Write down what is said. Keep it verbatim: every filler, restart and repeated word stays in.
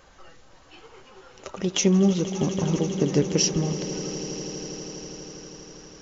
включи музыку группы депеш мод